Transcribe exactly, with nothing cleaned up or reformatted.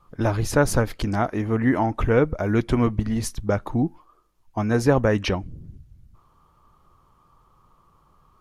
Larissa Savkina évolue en club à l'Automobilist Bakou, en Azerbaïdjan.